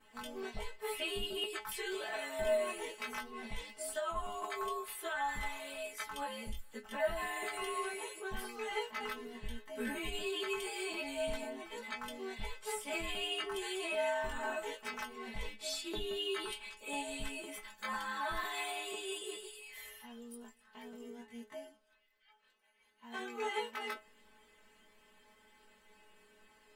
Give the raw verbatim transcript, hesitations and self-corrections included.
Feet to earth, soul flies with the birds. Breathe in, sing it out. She is life.